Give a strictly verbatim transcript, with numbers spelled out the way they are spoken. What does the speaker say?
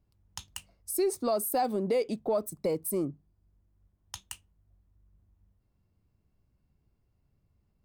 six plus seven dey equal to thirteen.